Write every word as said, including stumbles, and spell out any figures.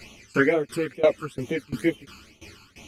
So I got her taped up for some fifty fifty.